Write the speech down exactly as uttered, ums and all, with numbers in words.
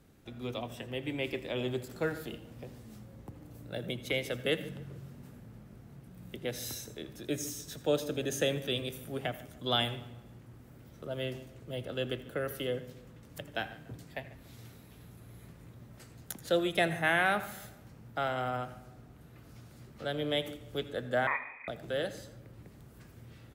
A good option. Maybe make it a little bit curvy. Okay. Let me change a bit, because it, it's supposed to be the same thing if we have line. So let me make a little bit curvier, like that. Okay. So we can have, uh, let me make with a dot like this.